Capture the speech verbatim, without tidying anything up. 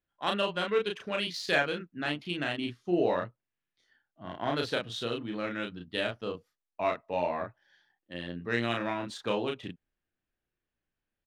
On November the twenty-seventh, nineteen ninety-four, uh, on this episode, we learn of the death of Art Barr and bring on Ron Skoler to